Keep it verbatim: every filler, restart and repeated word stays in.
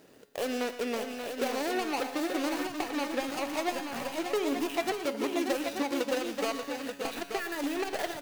ان ان يعني انا لما قلت لك ان انا هفتح مطرح او حاجه، بحس ان دي حاجه بتديكي زي الشغل كده بالظبط، حتى انا ليه ما بقاش